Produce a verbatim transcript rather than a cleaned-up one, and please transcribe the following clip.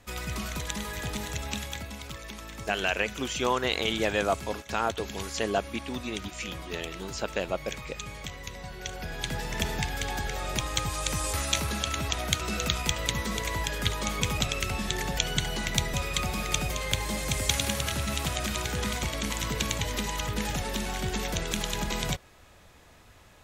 Dalla reclusione egli aveva portato con sé l'abitudine di fingere, non sapeva perché.